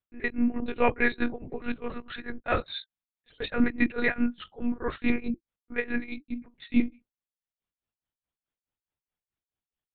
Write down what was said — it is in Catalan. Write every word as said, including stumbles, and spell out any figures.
en moltes obres de compositors occidentals, especialment italians com Rossini, Verdi i Puccini.